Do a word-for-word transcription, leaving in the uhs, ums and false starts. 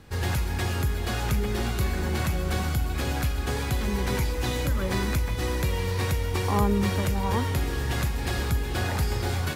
on the wall.